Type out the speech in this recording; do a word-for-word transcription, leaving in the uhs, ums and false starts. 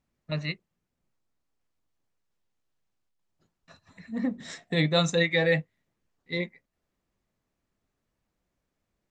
हाँ जी। एकदम सही कह रहे हैं। एक